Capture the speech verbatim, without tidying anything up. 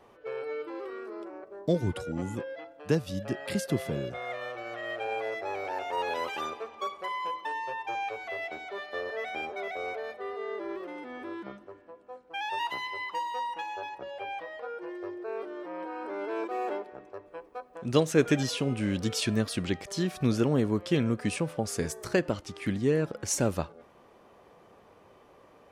On retrouve David Christoffel. Dans cette édition du Dictionnaire subjectif, nous allons évoquer une locution française très particulière, ça va.